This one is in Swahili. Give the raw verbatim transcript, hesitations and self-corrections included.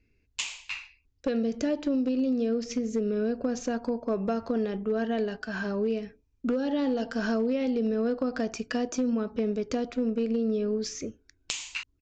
Pembe tatu mbili nyeusi zimewekwa sako kwa bako na duara la kahawia. Duara la kahawia limewekwa katikati mwa pembe tatu mbili nyeusi.